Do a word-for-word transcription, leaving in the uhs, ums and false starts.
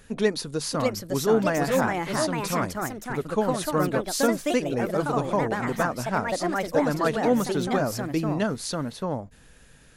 A glimpse of the sun was, was all Maya had for some time, time, for the corn sprung up so thickly over the hole and about the house that there might almost as well have been no sun at all.